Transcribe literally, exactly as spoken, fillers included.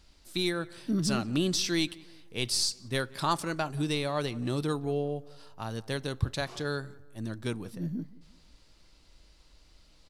fear. Mm-hmm. It's not a mean streak. It's they're confident about who they are. They know their role, uh, that they're the protector, and they're good with it. Mm-hmm.